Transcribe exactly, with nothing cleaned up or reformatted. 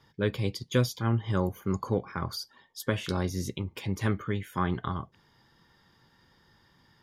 located just downhill from the courthouse, specializes in contemporary fine art.